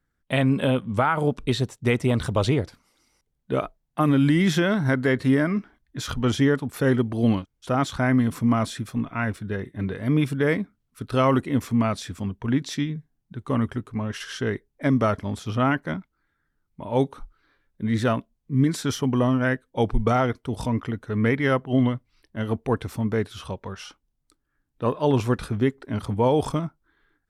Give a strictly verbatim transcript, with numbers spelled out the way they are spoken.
En uh, waarop is het D T N gebaseerd? De analyse, het D T N, is gebaseerd op vele bronnen. Staatsgeheime informatie van de A I V D en de M I V D, vertrouwelijke informatie van de politie, de Koninklijke Marechaussee en Buitenlandse Zaken, maar ook, en die zijn minstens zo belangrijk, openbare toegankelijke mediabronnen en rapporten van wetenschappers. Dat alles wordt gewikt en gewogen